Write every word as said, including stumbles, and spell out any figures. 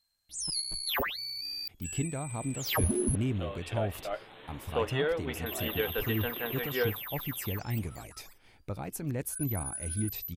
Die Kinder haben das Schiff Nemo getauft. Am Freitag, dem siebzehnten April, wird das Schiff offiziell eingeweiht. Bereits im letzten Jahr erhielt die